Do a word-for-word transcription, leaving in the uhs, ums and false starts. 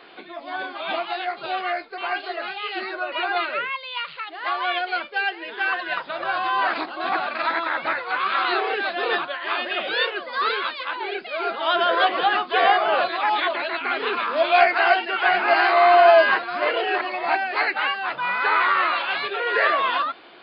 اتفضل يا اخويا انت ما عندك تعالي يا حبيبي يلا يلا استني تعالي يا والله ما عندك تعالي